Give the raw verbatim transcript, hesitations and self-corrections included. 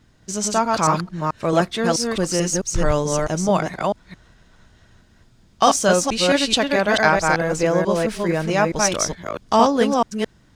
dot com for lectures, quizzes, pearls, and more. Also, be sure to check out our apps that are available for free on the Apple Store. All links